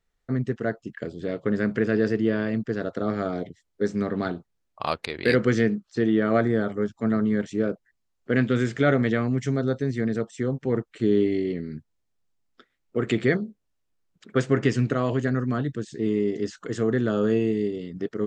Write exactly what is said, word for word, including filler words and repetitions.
Solamente prácticas, o sea, con esa empresa ya sería empezar a trabajar pues normal, Ah, qué pero bien. pues en- sería validarlo es con la universidad. Pero entonces, claro, me llama mucho más la atención esa opción porque, ¿porque qué? Pues porque es un trabajo ya normal y pues eh, es, es sobre el lado de, de, pro-